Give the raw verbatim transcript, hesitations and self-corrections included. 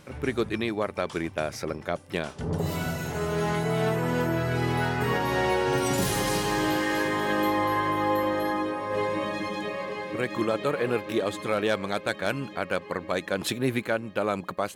Berikut ini warta berita selengkapnya. Regulator energi Australia mengatakan ada perbaikan signifikan dalam kepastian